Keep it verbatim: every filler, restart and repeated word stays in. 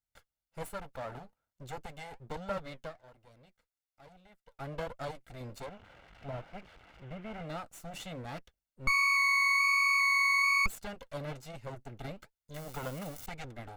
ಹೆಸರು ಕಾಳು ಜೊತೆಗೆ ಬೆಲ್ಲ Vita organic, eyelift under I cream gel, ಲಾಟಿಕ್ಸ್, ಬಿದಿರಿನ ಸುಶಿ mat, instant energy health drink ಇವುಗಳನ್ನು ತೆಗೆದುಬಿಡು.